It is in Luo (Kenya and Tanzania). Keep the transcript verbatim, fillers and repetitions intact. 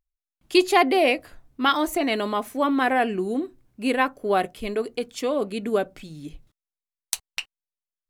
Kich adek ma oseneno mafua maralum gi rakwar kendo e choo gidwa pie.